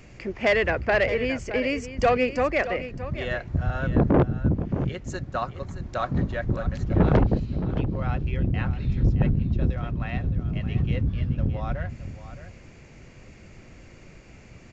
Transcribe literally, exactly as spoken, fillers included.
competitor, but it is it is dog eat dog out there. Yeah, um, it's a Doctor Jekyll and Mister Hyde. People out here, athletes respect each other on land, and they get in the water.